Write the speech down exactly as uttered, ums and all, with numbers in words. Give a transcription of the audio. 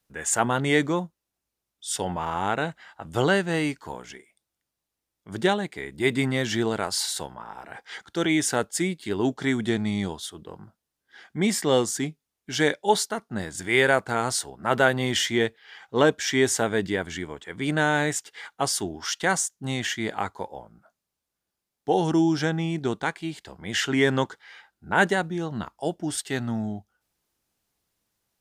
de Samaniego, somár v levej koži. V ďalekej dedine žil raz somár, ktorý sa cítil ukrivdený osudom. Myslel si, že ostatné zvieratá sú nadanejšie, lepšie sa vedia v živote vynájsť a sú šťastnejšie ako on. Pohrúžený do takýchto myšlienok naďabil na opustenú